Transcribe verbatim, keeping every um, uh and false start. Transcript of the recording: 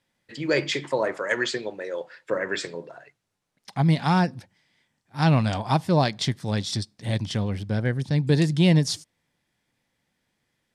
if you ate Chick-fil-A for every single meal for every single day? I mean, I, I don't know. I feel like Chick-fil-A is just head and shoulders above everything. But again, it's